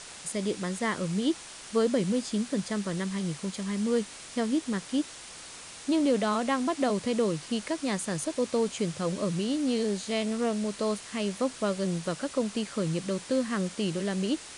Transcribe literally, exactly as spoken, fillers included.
xe điện bán ra ở Mỹ với bảy mươi chín phần trăm vào năm hai nghìn không trăm hai mươi theo Hitmarket. Nhưng điều đó đang bắt đầu thay đổi khi các nhà sản xuất ô tô truyền thống ở Mỹ như General Motors hay Volkswagen và các công ty khởi nghiệp đầu tư hàng tỷ đô la Mỹ